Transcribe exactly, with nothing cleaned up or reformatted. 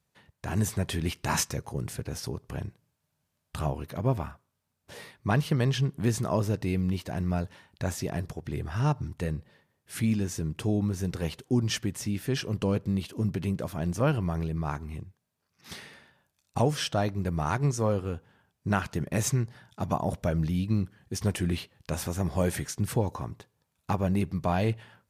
dann ist natürlich das der Grund für das Sodbrennen. Traurig, aber wahr. Manche Menschen wissen außerdem nicht einmal, dass sie ein Problem haben, denn viele Symptome sind recht unspezifisch und deuten nicht unbedingt auf einen Säuremangel im Magen hin. Aufsteigende Magensäure nach dem Essen, aber auch beim Liegen, ist natürlich das, was am häufigsten vorkommt. Aber nebenbei